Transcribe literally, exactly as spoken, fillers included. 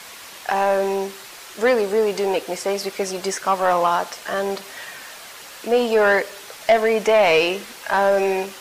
um, really, really do make mistakes because you discover a lot, and may your every day um,